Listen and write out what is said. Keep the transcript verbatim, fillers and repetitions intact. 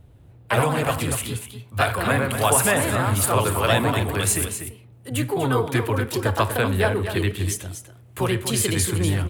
Alors on est parti au ski. Bah quand même trois semaines, hein, histoire de vraiment décompresser. Du coup on a opté pour le petit appart familial au pied des pistes. Pour les petits c'est des souvenirs.